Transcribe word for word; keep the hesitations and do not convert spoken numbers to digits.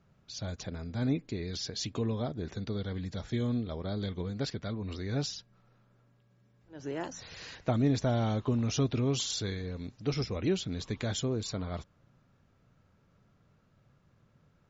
Sachanandani, que es psicóloga del Centro de Rehabilitación Laboral de Alcobendas. ¿Qué tal? Buenos días. Buenos días. También está con nosotros eh, dos usuarios. En este caso es Ana García.